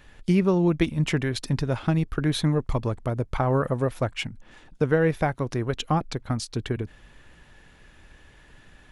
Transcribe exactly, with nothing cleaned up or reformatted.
Evil would be introduced into the honey-producing republic by the power of reflection, the very faculty which ought to constitute it.